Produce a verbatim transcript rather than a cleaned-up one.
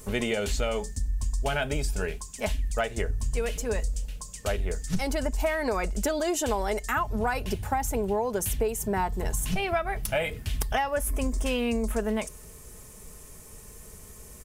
videos, so why not these three? Yeah. Right here. Do it to it. Right here. Enter the paranoid, delusional, and outright depressing world of space madness. Hey, Robert. Hey. I was thinking for the next